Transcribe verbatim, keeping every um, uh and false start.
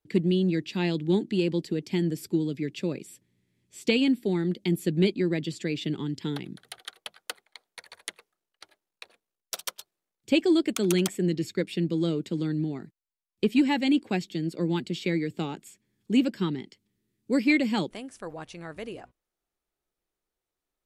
could mean your child won't be able to attend the school of your choice. Stay informed and submit your registration on time. Take a look at the links in the description below to learn more. If you have any questions or want to share your thoughts, leave a comment. We're here to help. Thanks for watching our video.